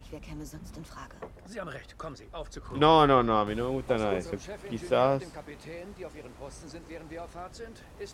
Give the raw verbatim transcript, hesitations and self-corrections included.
Wer käme sonst in Frage? Sie haben recht, kommen Sie, auf zu Kurs. No, no, no, a mí no me gusta nada de eso. Quizás...